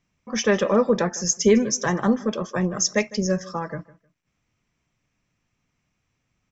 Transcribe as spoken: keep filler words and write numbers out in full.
Das vorgestellte Eurodac-System ist eine Antwort auf einen Aspekt dieser Frage.